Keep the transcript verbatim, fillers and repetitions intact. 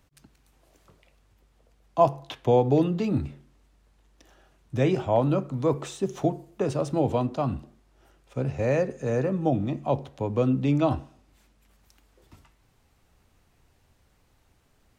Attpåbonding. De har nok vokse fort, disse småfantene, for her er det mange attpåbondinger.